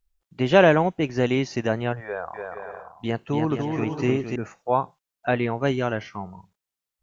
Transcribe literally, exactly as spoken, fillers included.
Déjà la lampe exhalait ses dernières lueurs. Bientôt l'obscurité et le froid allaient envahir la chambre.